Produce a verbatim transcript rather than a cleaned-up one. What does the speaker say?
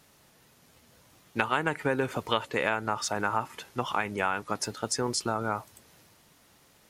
Nach einer Quelle verbrachte er nach seiner Haft noch ein Jahr im Konzentrationslager.